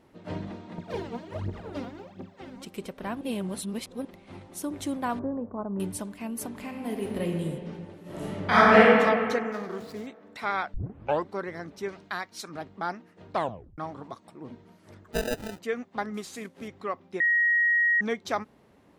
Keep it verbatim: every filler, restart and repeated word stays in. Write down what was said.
ជាកិច្ចចាប់ផ្ដើមនៃមួយសម្រាប់សូមជូនដើមរឿងនៃព័ត៌មានសំខាន់សំខាន់នៅរាត្រីនេះអាមេរិកចិននិងរុស្ស៊ីថាអល់កូរ៉េខាងជើងអាចសម្រេចបានតបនងរបស់ខ្លួនខាងជើងបាញ់មីស៊ីលពីរគ្រាប់ទៀតនៅចំ